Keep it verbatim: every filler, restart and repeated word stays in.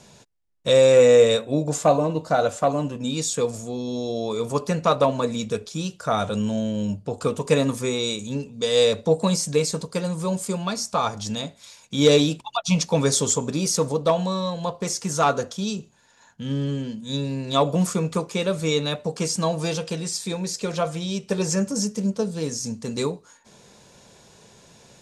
É, Hugo, falando, cara, falando nisso, eu vou, eu vou tentar dar uma lida aqui, cara, num, porque eu tô querendo ver, em- é, por coincidência, eu tô querendo ver um filme mais tarde, né? E aí, como a gente conversou sobre isso, eu vou dar uma, uma pesquisada aqui, hum, em algum filme que eu queira ver, né? Porque senão eu vejo aqueles filmes que eu já vi trezentas e trinta vezes, entendeu?